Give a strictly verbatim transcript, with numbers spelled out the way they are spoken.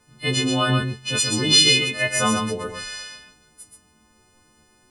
Engine one, just to initiate X on board.